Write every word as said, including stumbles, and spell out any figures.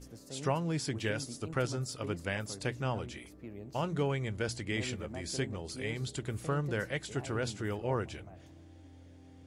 strongly suggests the presence of advanced technology. Ongoing investigation of these signals aims to confirm their extraterrestrial origin.